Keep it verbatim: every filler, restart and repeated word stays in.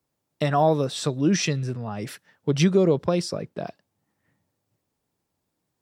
and all the solutions in life, would you go to a place like that?